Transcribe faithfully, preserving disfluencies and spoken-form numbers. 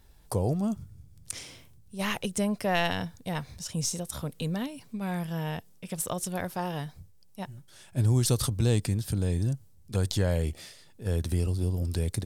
komen? Ja, ik denk, uh, ja, misschien zit dat gewoon in mij. Maar uh, ik heb het altijd wel ervaren. Ja. En hoe is dat gebleken in het verleden? Dat jij uh, de wereld wilde ontdekken,